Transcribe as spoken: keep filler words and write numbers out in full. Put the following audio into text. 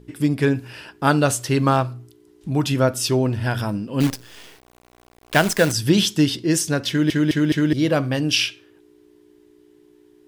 Blickwinkeln an das Thema Motivation heran. Und ganz, ganz wichtig ist natürlich, natürlich, natürlich jeder Mensch